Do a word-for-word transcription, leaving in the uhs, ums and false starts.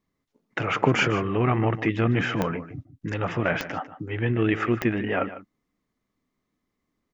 Trascorsero allora molti giorni soli, nella foresta, vivendo dei frutti degli alberi.